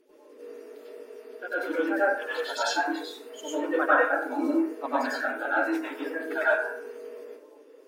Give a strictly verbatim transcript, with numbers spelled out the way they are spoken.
Son de pareja común, vamos a cantar de